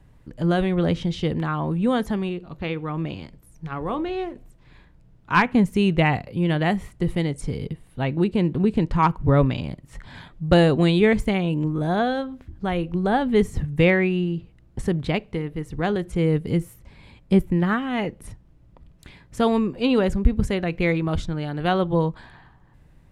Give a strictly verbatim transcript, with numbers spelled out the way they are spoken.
a loving relationship. Now, you want to tell me, okay, romance. Now, romance, I can see that, you know, that's definitive. Like, we can we can talk romance. But when you're saying love, like, love is very subjective. It's relative. It's it's not. So, when, anyways, when people say, like, they're emotionally unavailable,